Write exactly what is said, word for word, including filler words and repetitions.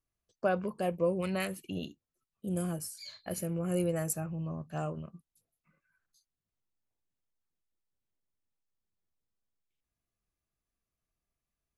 Puedes buscar vos unas y, y nos ha- hacemos adivinanzas uno cada uno.